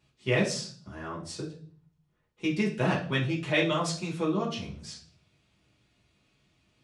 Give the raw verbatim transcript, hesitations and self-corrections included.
Yes, I answered. He did that when he came asking for lodgings.